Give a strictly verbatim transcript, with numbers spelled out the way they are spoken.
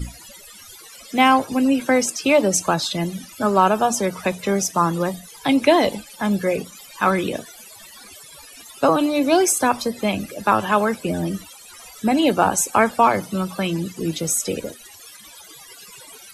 Now, when we first hear this question, a lot of us are quick to respond with, "I'm good, I'm great, how are you?" But when we really stop to think about how we're feeling, many of us are far from the claim we just stated.